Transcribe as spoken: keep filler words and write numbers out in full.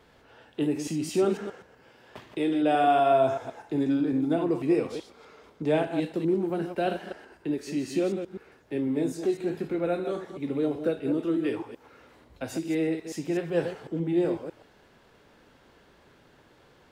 en exhibición en, la, en, el, en donde hago los videos, ¿ya? Y estos mismos van a estar en exhibición en Manscaped, que me estoy preparando y que los voy a mostrar en otro video. Así que si quieres ver un video